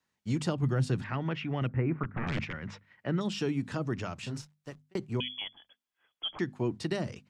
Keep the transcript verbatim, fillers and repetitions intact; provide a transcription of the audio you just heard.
You tell Progressive how much you want to pay for car insurance, and they'll show you coverage options that fit your, your quote today